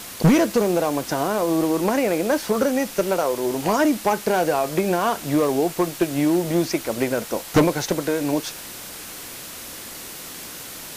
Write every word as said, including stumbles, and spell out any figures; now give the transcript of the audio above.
வீரத்துறந்தரா மச்சான் ஒரு ஒரு மாதிரி எனக்கு என்ன சொல்றதுனே தெரியலடா. ஒரு ஒரு மாதிரி பாட்டுறாது அப்படின்னா you are open to new music அப்படின்னு அர்த்தம். ரொம்ப கஷ்டப்பட்டு நோட்ஸ்